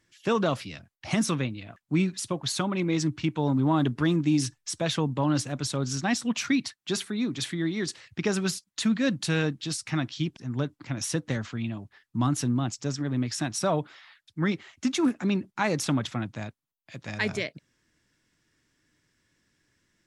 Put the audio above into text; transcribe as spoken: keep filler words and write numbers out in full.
Philadelphia, Pennsylvania. We spoke with so many amazing people, and we wanted to bring these special bonus episodes as a nice little treat just for you, just for your ears, because it was too good to just kind of keep and let kind of sit there for, you know, months and months. It doesn't really make sense. So Marie, did you, I mean, I had so much fun at that, at that. I uh, did.